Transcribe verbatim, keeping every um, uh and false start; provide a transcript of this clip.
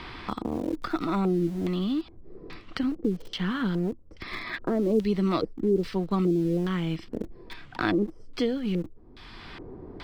Oh, come on, honey. Don't be shocked. I may be the most beautiful woman alive, but I'm still your